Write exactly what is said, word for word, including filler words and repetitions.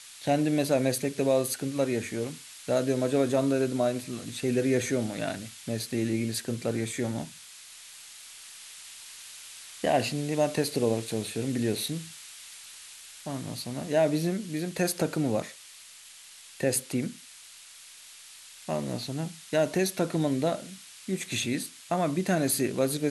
Kendim mesela meslekte bazı sıkıntılar yaşıyorum. Daha diyorum acaba Can da dedim aynı şeyleri yaşıyor mu yani? Mesleğiyle ilgili sıkıntılar yaşıyor mu? Ya şimdi ben tester olarak çalışıyorum biliyorsun. Ondan sonra ya bizim bizim test takımı var. Test team. Ondan sonra ya test takımında üç kişiyiz ama bir tanesi vazifesi